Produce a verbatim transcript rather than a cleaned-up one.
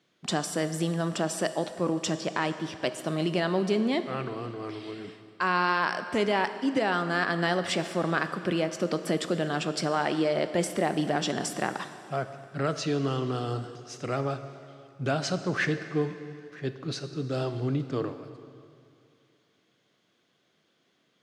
čase, v zimnom čase odporúčate aj tých päťsto miligramov denne. Áno, áno, áno. Môžem. A teda ideálna a najlepšia forma, ako prijať toto C-čko do nášho tela, je pestrá, vyvážená strava. Tak, racionálna strava. Dá sa to všetko, všetko sa to dá monitorovať.